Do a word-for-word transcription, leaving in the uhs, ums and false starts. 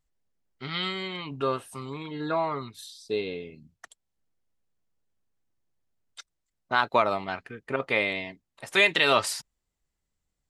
Mm, dos mil once. No me acuerdo, Mar. Cre- Creo que estoy entre dos.